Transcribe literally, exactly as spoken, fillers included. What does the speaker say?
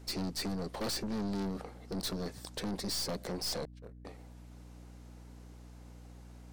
T will possibly live into the twenty-second century.